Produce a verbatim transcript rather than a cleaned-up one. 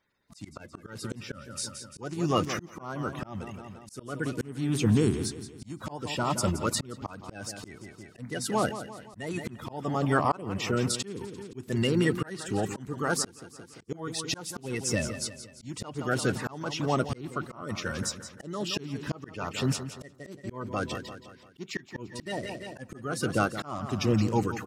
To you by Progressive Insurance. Whether you love true crime or comedy, celebrity interviews or news, you call the shots on what's in your podcast queue. And guess what? Now you can call them on your auto insurance too, with the Name Your Price tool from Progressive. It works just the way it sounds. You tell Progressive how much you want to pay for car insurance, and they'll show you coverage options that fit your budget. Get your quote today at progressive dot com to join the over